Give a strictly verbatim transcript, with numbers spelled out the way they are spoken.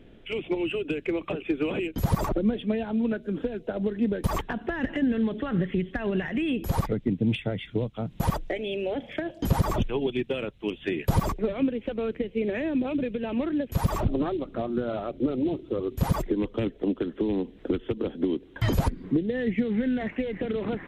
فلوس موجوده كما قال سي زهير، فماش ما يعملونا تمثال تاع بورقيبه ابار انه المتوظف يتطاول عليك، لكن انت مش عايش في الواقع. اني موظفه هو الاداره التونسيه، عمري سبعة وثلاثين عام، عمري بالعمر لس نعلق على عدنان ناصر كما قالت ام كلثوم الصبر حدود. بالله شوف لنا حكايه الرخص